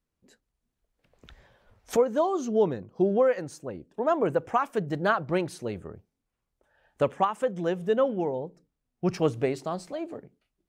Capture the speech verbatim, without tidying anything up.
For those women who were enslaved, remember, the Prophet did not bring slavery. The Prophet lived in a world which was based on slavery.